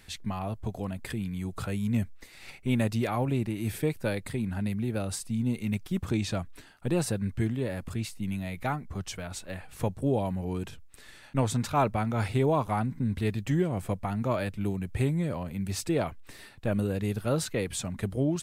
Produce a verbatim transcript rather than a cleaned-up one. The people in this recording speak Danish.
meget på grund af krigen i Ukraine. En af de afledte effekter af krigen har nemlig været stigende energipriser, og det har sat en bølge af prisstigninger i gang på tværs af forbrugerområdet. Når centralbanker hæver renten, bliver det dyrere for banker at låne penge og investere. Dermed er det et redskab, som kan bruges